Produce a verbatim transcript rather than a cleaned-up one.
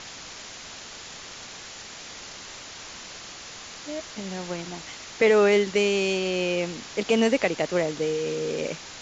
Era buena. Pero el de, el que no es de caricatura, el de